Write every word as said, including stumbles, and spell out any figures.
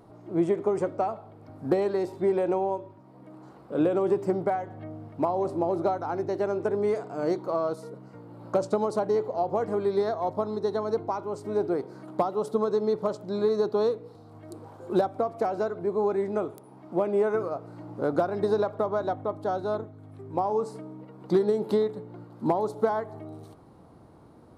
Visit करू शकता. Del, H P, Lenovo लेनोवोचे ThinkPad, Mouse, Mouse guard आणि त्याच्यानंतर मी एक कस्टमरसाठी एक ऑफर ठेवलेली आहे. ऑफर मी त्याच्यामध्ये पाच वस्तू देतो आहे. पाच वस्तूमध्ये मी फर्स्टली देतो आहे लॅपटॉप चार्जर बिगो ओरिजिनल वन इयर गॅरंटीचं लॅपटॉप आहे. Laptop charger, Mouse, cleaning kit, Mouse pad,